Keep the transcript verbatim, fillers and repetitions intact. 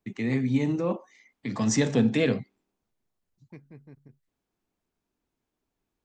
te quedé viendo el concierto entero.